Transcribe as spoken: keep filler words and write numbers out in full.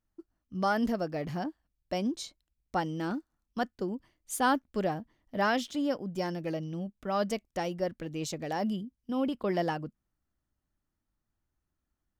ಬಾಂಧವಗಢ, ಪೆಂಚ್, ಪನ್ನಾ ಮತ್ತು ಸಾತ್ಪುರ ರಾಷ್ಟ್ರೀಯ ಉದ್ಯಾನಗಳನ್ನು project tiger ಪ್ರದೇಶಗಳಾಗಿ ನೋಡಿಕೊಳ್ಳಲಾಗುತ್ತಿದೆ.